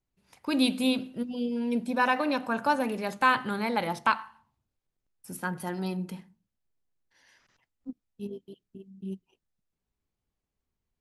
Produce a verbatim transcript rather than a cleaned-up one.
Quindi ti, mm, ti paragoni a qualcosa che in realtà non è la realtà, sostanzialmente. E-